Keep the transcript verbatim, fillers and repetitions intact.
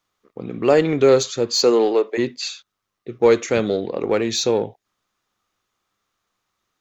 When the blinding dusk had settled a bit, the boy trembled at what he saw.